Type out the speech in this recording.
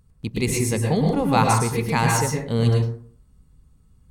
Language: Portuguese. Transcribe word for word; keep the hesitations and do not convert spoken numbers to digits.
e precisa comprovar sua eficácia antes